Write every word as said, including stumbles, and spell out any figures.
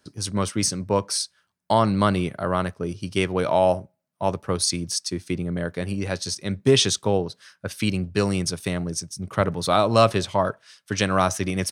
his most recent books on money, ironically, he gave away all all the proceeds to Feeding America. And he has just ambitious goals of feeding billions of families. It's incredible. So I love his heart for generosity. And it's